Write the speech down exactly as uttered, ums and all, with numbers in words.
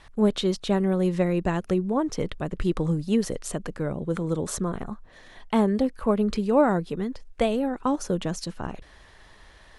which is generally very badly wanted by the people who use it, said the girl with a little smile. And, according to your argument, they are also justified.